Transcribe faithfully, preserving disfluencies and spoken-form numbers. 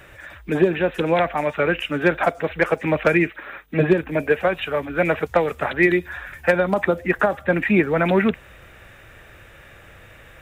ما زال جلسة المرافعة ما صارتش، ما زالت حتى تسبيقة المصاريف ما زالت ما دفعتش، ما زلنا في الطور التحضيري. هذا مطلب إيقاف تنفيذ، وأنا موجود